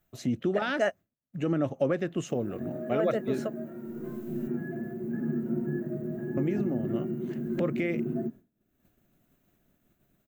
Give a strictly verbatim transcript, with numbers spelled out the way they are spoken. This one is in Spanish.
Si tú vas, ca yo me enojo, o vete tú solo, ¿no? Algo vete tú solo. Lo mismo, ¿no? Porque